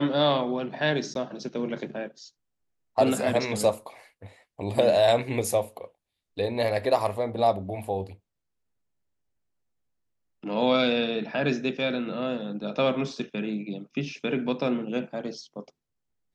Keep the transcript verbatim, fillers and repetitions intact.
اه والحارس صح، نسيت اقول لك الحارس. قلنا حارس حارس اهم كمان. صفقة. والله مم. اهم صفقة. لان احنا كده حرفيا بنلعب الجون فاضي. ما هو الحارس ده فعلا اه ده يعتبر نص الفريق، يعني مفيش فريق بطل من غير حارس بطل.